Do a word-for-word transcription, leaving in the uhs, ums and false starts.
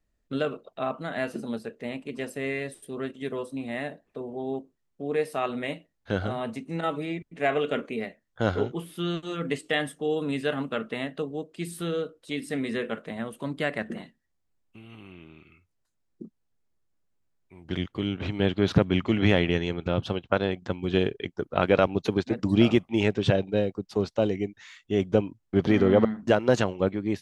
मतलब आप ना ऐसे समझ सकते हैं कि जैसे सूरज की रोशनी है, तो वो पूरे साल में हाँ हाँ अ, जितना भी ट्रैवल करती है, हाँ तो हाँ। उस डिस्टेंस को मेजर हम करते हैं, तो वो किस चीज से मेजर करते हैं, उसको हम क्या कहते हैं? हम्म, बिल्कुल भी मेरे को इसका बिल्कुल भी आइडिया नहीं है। मतलब आप समझ पा रहे हैं एकदम मुझे, एकदम अगर आप मुझसे पूछते दूरी अच्छा। कितनी है तो शायद मैं कुछ सोचता, लेकिन ये एकदम विपरीत हो गया। बट हम्म। जानना चाहूंगा क्योंकि